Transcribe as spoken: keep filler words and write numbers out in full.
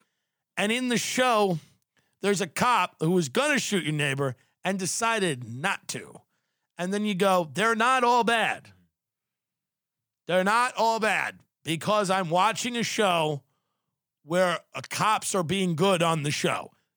And in the show, there's a cop who was going to shoot your neighbor and decided not to. And then you go, they're not all bad. They're not all bad because I'm watching a show where uh, cops are being good on the show.